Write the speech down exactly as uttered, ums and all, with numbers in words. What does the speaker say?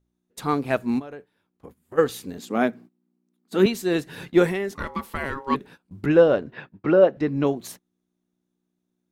tongue have muttered perverseness, right? So he says, your hands are defiled with blood. Blood denotes